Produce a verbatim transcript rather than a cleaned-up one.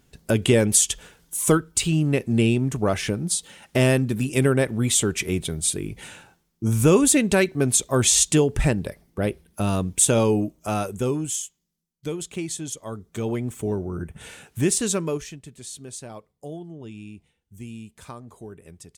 against thirteen named Russians and the Internet Research Agency. Those indictments are still pending, right? Um, so uh, those those cases are going forward. This is a motion to dismiss out only the Concord entity.